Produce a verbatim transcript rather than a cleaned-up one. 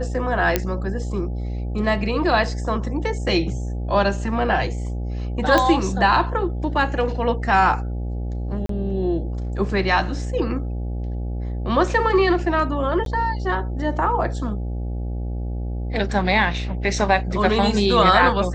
semanais, uma coisa assim. E na gringa eu acho que são trinta e seis horas semanais. Então, Nossa. assim, dá pro, pro patrão colocar o, o feriado, sim. Uma semaninha no final do ano já, já, já tá ótimo. Eu também acho. A pessoa vai pedir Ou com a no início família, do ano, né? você